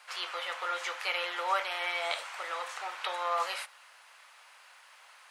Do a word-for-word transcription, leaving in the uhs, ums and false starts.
tipo c'è quello giocherellone, quello appunto che